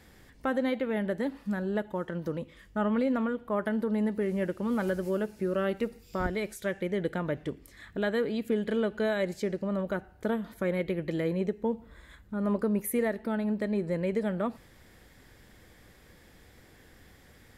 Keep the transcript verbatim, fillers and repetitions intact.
അപ്പോൾ അതിനായിട്ട് വേണ്ടത് നല്ല കോട്ടൺ തുണി. നോർമലി നമ്മൾ കോട്ടൺ തുണിയിൽ നിന്ന് പിഴിഞ്ഞെടുക്കുമ്പോൾ നല്ലതുപോലെ പ്യൂറായിട്ട് പാൽ എക്സ്ട്രാക്ട് ചെയ്ത് എടുക്കാൻ പറ്റും. അല്ലാതെ ഈ ഫിൽറ്ററിലൊക്കെ അരിച്ചെടുക്കുമ്പോൾ നമുക്ക് അത്ര ഫൈനായിട്ട് കിട്ടില്ല. ഇനി ഇതിപ്പോൾ നമുക്ക് മിക്സിയിൽ അരക്കുകയാണെങ്കിൽ തന്നെ ഇത് തന്നെ. ഇത് കണ്ടോ,